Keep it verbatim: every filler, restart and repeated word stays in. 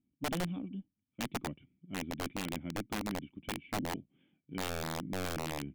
Hvordan har du det? Rigtig godt. Altså det er klart, jeg har det ikke godt med, at det skulle tage syv år. Øh, men øh,